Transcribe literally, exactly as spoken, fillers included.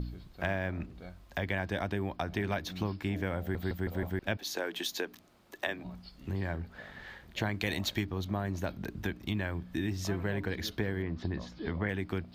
Um, again, I do, I do, I do like to plug Evo every, every, every, every episode just to, um, you know, try and get into people's minds that, that, that you know, this is a really good experience and it's a really good